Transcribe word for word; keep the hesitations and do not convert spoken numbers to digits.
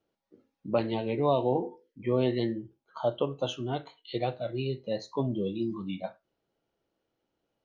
Baina geroago, Joeren jatortasunak erakarri eta ezkondu egingo dira.